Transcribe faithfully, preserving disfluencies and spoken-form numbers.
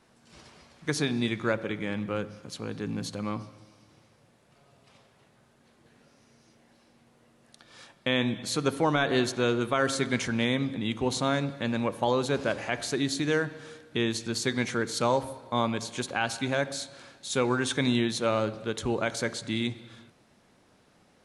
I guess I didn't need to grep it again, but that's what I did in this demo. And so the format is the, the virus signature name, an equal sign, and then what follows it, that hex that you see there, is the signature itself. Um, it's just ASCII hex. So we're just going to use uh, the tool X X D